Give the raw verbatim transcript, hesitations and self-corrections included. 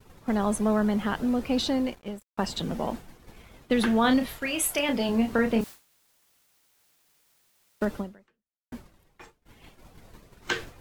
Cornell's Lower Manhattan location is questionable. There's one freestanding birthing Brooklyn birthing.